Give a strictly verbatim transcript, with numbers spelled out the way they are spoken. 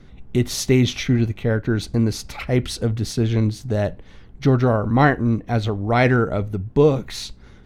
it stays true to the characters and the types of decisions that George R. R. Martin, as a writer of the books,